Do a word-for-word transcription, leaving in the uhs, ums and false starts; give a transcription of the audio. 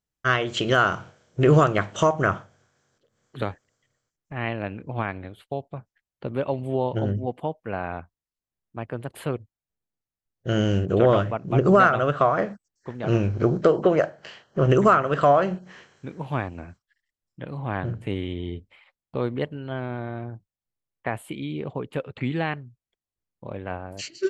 Ai chính là nữ hoàng nhạc pop nào? Rồi, ai là nữ hoàng nhạc pop á? Tôi biết ông vua ông Ừ, vua pop là Michael Jackson. ừ, đúng Cho rồi. bạn bạn bạn Nữ công nhận hoàng nó không? mới khó ấy. Công nhận không? Ừ, đúng tôi cũng công nhận. Nhưng mà nữ hoàng nó mới khó ấy. Nữ hoàng à? Nữ Ừ. hoàng thì tôi biết, ờ, ca sĩ hội chợ Thúy Lan, gọi là